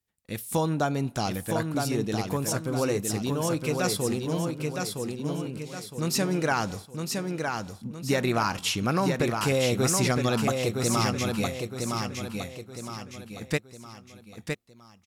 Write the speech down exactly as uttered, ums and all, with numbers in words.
È fondamentale è per fondamentale acquisire delle consapevolezze di noi che da soli noi che da soli non, non siamo in grado, non siamo in grado di arrivarci, ma non perché questi hanno le bacchette magiche, magiche, magiche, magiche, magiche.